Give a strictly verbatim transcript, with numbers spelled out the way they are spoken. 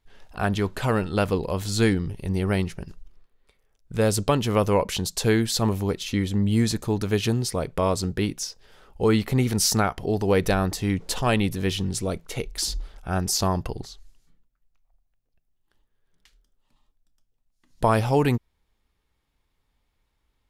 and your current level of zoom in the arrangement. There's a bunch of other options too, some of which use musical divisions like bars and beats, or you can even snap all the way down to tiny divisions like ticks and samples. By holding